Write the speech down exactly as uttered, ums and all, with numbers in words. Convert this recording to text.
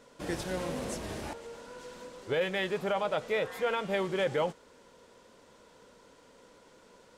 꽤 촬영한 것 같습니다. 웰메이드 드라마답게 출연한 배우들의 명